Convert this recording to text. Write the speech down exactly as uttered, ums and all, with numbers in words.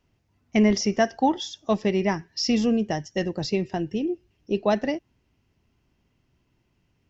En el citat curs oferirà sis unitats d'educació infantil i quatre